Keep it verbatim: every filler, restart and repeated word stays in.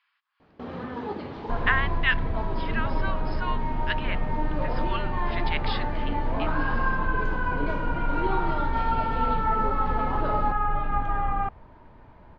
And, uh, you know, so, so, again, this whole rejection thing, it's...